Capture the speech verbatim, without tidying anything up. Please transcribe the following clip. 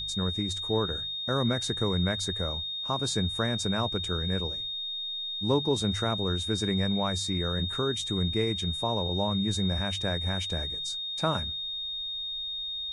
Northeast Corridor, Aeromexico in Mexico, Havas in France and Alpatur in Italy. Locals and travelers visiting N Y C are encouraged to engage and follow along using the hashtag hashtag it's time.